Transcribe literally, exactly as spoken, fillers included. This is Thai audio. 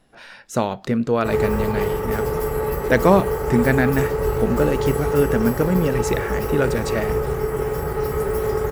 สอบเตรียมตัวอะไรกันยังไงนะครับแต่ก็ถึงกันนั้นนะผมก็เลยคิดว่าเออแต่มันก็ไม่มีอะไรเสียหายที่เราจะแชร์